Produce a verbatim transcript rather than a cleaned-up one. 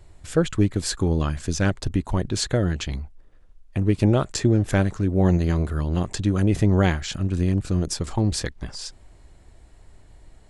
The first week of school life is apt to be quite discouraging, and we can not too emphatically warn the young girl not to do anything rash under the influence of homesickness.